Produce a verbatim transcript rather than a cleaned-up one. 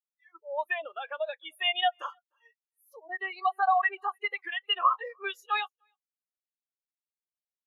大勢の仲間が犠牲になった。それで今さら俺に助けてくれってのは虫のよ。